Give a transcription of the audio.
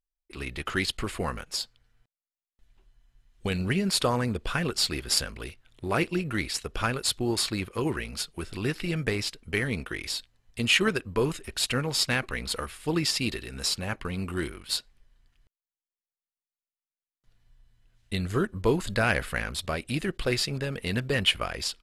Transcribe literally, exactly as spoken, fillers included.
decrease performance. When reinstalling the pilot sleeve assembly, lightly grease the pilot spool sleeve O-rings with lithium-based bearing grease. Ensure that both external snap rings are fully seated in the snap ring grooves. Invert both diaphragms by either placing them in a bench vise